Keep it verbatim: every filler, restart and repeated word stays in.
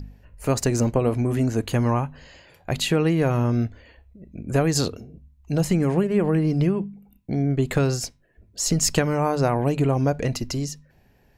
first example of moving the camera. Actually, um, there is nothing really, really new, because since cameras are regular map entities,